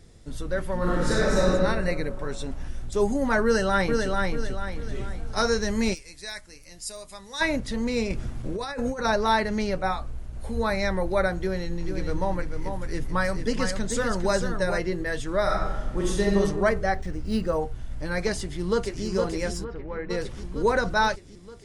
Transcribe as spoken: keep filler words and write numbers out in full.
So therefore, when I'm saying it's not a negative person. So who am I really lying really to? Lying really to? lying to? Other than me, exactly. And so if I'm lying to me, why would I lie to me about who I am or what I'm doing in any given moment? If, if my if biggest my concern biggest wasn't concern that I didn't measure up, which then goes right back to the ego. And I guess if you look at ego in the essence of what it is, what about